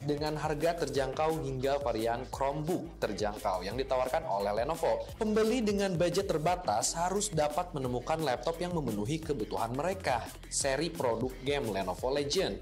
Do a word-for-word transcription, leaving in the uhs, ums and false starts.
dengan harga terjangkau hingga varian Chromebook terjangkau yang ditawarkan oleh Lenovo. Pembeli dengan budget terbatas harus dapat menemukan laptop yang memenuhi kebutuhan mereka. Seri produk game Lenovo Legion